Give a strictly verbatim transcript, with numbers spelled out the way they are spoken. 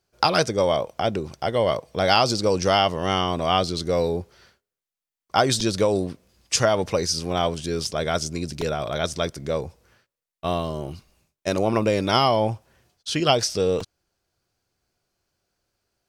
I like to go out. I do. I go out. Like, I'll just go drive around, or I'll just go. I used to just go travel places when I was just like, I just need to get out. Like, I just like to go. Um, and the woman I'm dating now, she likes to.